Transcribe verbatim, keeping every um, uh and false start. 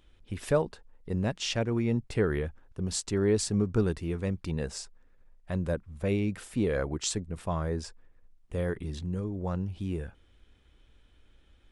He felt in that shadowy interior the mysterious immobility of emptiness, and that vague fear which signifies, "There is no one here."